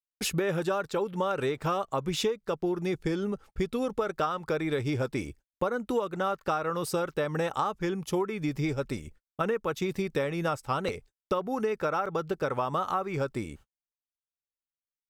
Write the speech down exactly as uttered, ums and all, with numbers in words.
વર્ષ બે હજાર ચૌદમાં રેખા અભિષેક કપૂરની ફિલ્મ 'ફિતૂર' પર કામ કરી રહી હતી, પરંતુ અજ્ઞાત કારણોસર તેમણે આ ફિલ્મ છોડી દીધી હતી અને પછીથી તેણીના સ્થાને તબુને કરારબદ્ધ કરવામાં આવી હતી.